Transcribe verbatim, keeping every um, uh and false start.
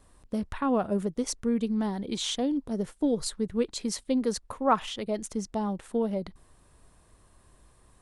Their power over this brooding man is shown by the force with which his fingers crush against his bowed forehead.